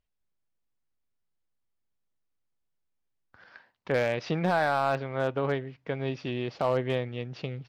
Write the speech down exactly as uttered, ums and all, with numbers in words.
对，心态啊什么的都会跟着一起稍微变年轻。